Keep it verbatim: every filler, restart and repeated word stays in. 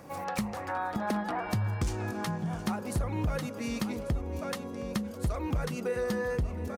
I be somebody picking, somebody, somebody baby.